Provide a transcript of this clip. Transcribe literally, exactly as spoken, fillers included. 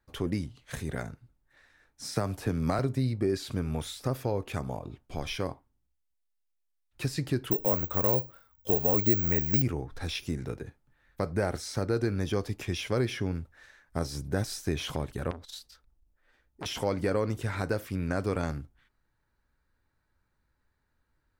تولی خیرن سمت مردی به اسم مصطفی کمال پاشا، کسی که تو آنکارا قوای ملی رو تشکیل داده و در صدد نجات کشورشون از دست اشغالگراست. اشغالگرانی که هدفی ندارن